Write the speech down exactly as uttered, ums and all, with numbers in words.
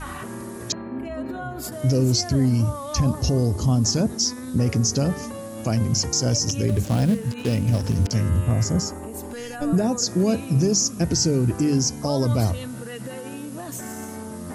those three tentpole concepts, making stuff, finding success as they define it, staying healthy and sane in the process. And that's what this episode is all about.